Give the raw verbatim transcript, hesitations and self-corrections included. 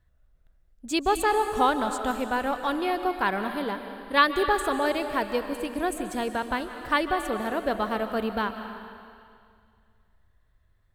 ଜୀବସାର ଖ ନଷ୍ଟ ହେବାର ଅନ୍ୟ ଏକ କାରଣ ହେଲା ରାନ୍ଧିବା ସମୟରେ ଖାଦ୍ୟକୁ ଶୀଘ୍ର ସିଝାଇବା ପାଇଁ ଖାଇବା ସୋଢ଼ାର ବ୍ୟବହାର କରିବା ।